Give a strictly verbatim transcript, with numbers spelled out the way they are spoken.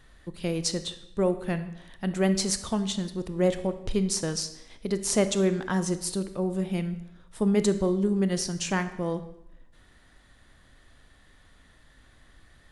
broken, and rent his conscience with red-hot pincers, it had said to him as it stood over him, formidable, luminous, and tranquil,